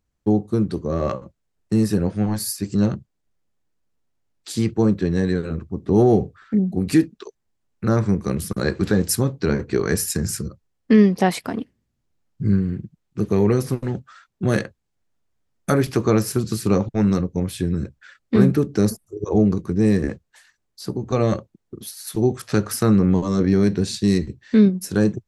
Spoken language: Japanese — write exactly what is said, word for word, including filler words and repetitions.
教訓とか、人生の本質的なキーポイントになるようなことを、うん。こうギュッと何分かのさ、歌に詰まってるわけよ、エッセンスが。うん、確かに。うん。だから俺はその、まあ、ある人からするとそれは本なのかもしれない。う俺にん。とってはそれが音楽で、そこからすごくたくさんの学びを得たし、うん。辛い時